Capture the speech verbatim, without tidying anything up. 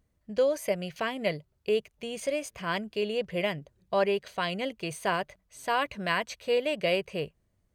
दो सेमीफ़ाइनल, एक तीसरे स्थान के लिए भिड़ंत और एक फ़ाइनल के साथ साठ मैच खेले गए थे।